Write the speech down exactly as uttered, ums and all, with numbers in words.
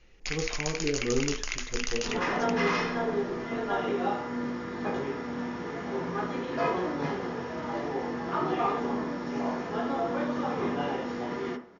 There was hardly a moment to take their